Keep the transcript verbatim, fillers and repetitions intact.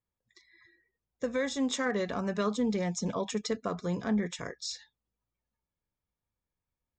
The version charted on the Belgian Dance and Ultratip Bubbling undercharts.